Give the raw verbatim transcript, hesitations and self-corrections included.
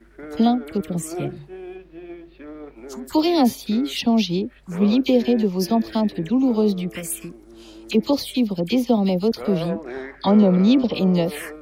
plein potentiel. Vous pourrez ainsi changer, vous libérer de vos empreintes douloureuses du passé et poursuivre désormais votre vie en homme libre et neuf,